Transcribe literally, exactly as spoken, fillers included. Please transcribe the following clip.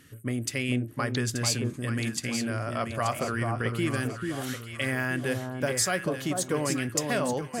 maintain my business and, and maintain a, a profit or even break even. And that cycle keeps going until